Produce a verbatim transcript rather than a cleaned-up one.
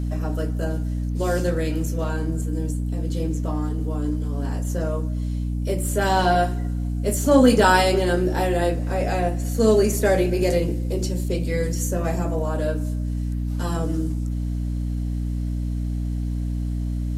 I have like the Lord of the Rings ones, and there's I have a James Bond one and all that. So it's uh, it's slowly dying, and I'm I, I, I slowly starting to get in, into figures. So I have a lot of um,